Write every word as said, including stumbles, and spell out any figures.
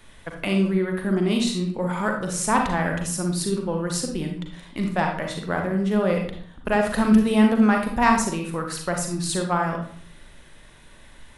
of angry recrimination or heartless satire to some suitable recipient. In fact, I should rather enjoy it. But I've come to the end of my capacity for expressing servile